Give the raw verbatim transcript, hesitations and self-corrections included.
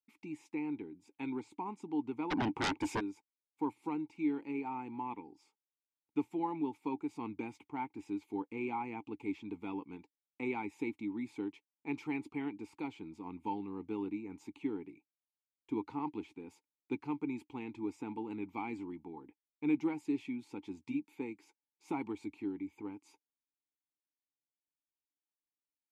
safety standards and responsible development practices for frontier A I models. The forum will focus on best practices for A I application development, A I safety research, and transparent discussions on vulnerability and security. To accomplish this, the companies plan to assemble an advisory board and address issues such as deepfakes, cybersecurity threats,